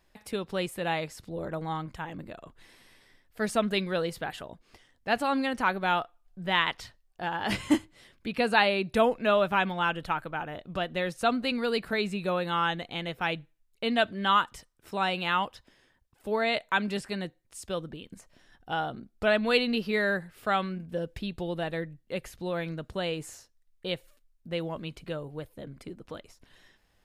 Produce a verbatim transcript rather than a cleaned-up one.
to a place that I explored a long time ago for something really special. That's all I'm going to talk about that uh, because I don't know if I'm allowed to talk about it, but there's something really crazy going on. And if I end up not flying out for it, I'm just going to spill the beans. Um, but I'm waiting to hear from the people that are exploring the place if they want me to go with them to the place.